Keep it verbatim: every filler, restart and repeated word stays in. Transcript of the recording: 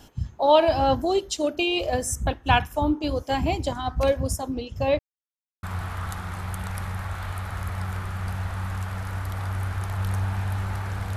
और वो एक छोटे प्लेटफॉर्म पे होता है जहाँ पर वो सब मिलकर